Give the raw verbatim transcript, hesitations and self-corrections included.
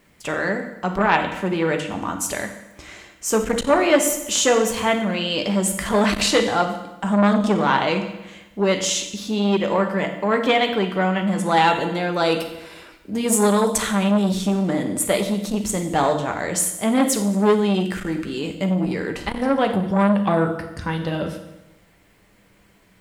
a bride for the original monster. So Pretorius shows Henry his collection of homunculi, which he'd orga- organically grown in his lab, and they're like these little tiny humans that he keeps in bell jars, and it's really creepy and weird. And they're like one arc, kind of.